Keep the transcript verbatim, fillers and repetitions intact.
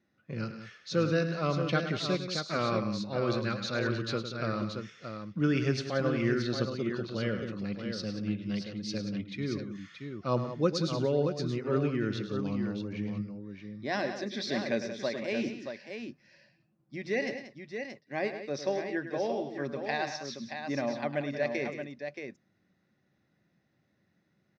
Yeah. So then, um, so chapter then, six, um, um, Always an Outsider, looks at um, um, really his final years as a political player from nineteen seventy to nineteen seventy-two. Um, what's his role in the early years of the Lon Nol regime? Yeah, it's interesting because it's like, hey, it's like, hey. You did it. You did it. Right? right? This whole right? your goal for the past, you know, how many decades? How many decades?